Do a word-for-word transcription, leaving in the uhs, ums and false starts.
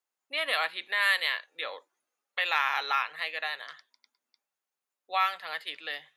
เนี่ยเดี๋ยวอาทิตย์หน้าเนี่ยเดี๋ยวไปลาหลานให้ก็ได้นะว่างทั้งอาทิตย์เลย